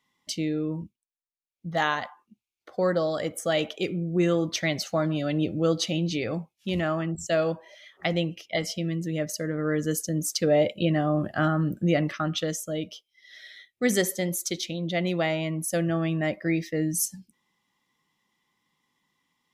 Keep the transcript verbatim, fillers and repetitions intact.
to that portal, it's like it will transform you and it will change you, you know? And so I think as humans, we have sort of a resistance to it, you know, um, the unconscious like resistance to change anyway. And so knowing that grief is